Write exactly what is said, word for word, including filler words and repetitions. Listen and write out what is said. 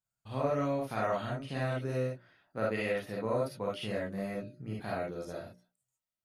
ها را فراهم کرده و به ارتباط با کرنل میپردازد.